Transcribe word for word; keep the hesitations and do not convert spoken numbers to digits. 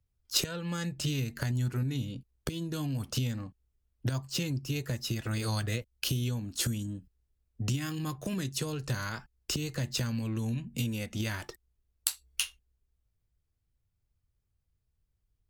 Cal man tye ka nyuto ni piny dong otyeno dok ceng tye ka cito i ode ki yomcwiny. Dyang ma kome col tar tye ka camo lum i nget yat.